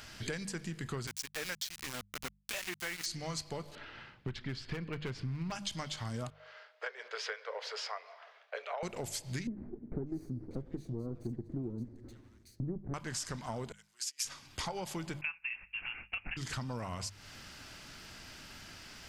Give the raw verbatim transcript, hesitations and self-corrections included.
density because it's energy in a very, very small spot, which gives temperatures much, much higher than in the center of the sun. And out of these conditions of the world in the fluent, new particles come out, and with these powerful cameras,